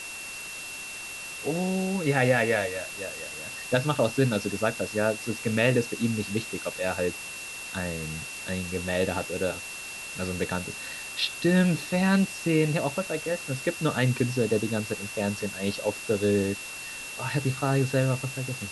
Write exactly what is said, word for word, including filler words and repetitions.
Oh, ja, ja, ja, ja, ja, ja, ja. Das macht auch Sinn, als du gesagt hast, ja, das Gemälde ist für ihn nicht wichtig, ob er halt ein, ein Gemälde hat oder also ein bekanntes. Stimmt, Fernsehen. Ich habe auch voll vergessen. Es gibt nur einen Künstler, der die ganze Zeit im Fernsehen eigentlich auftritt. Oh, ich habe die Frage selber fast vergessen.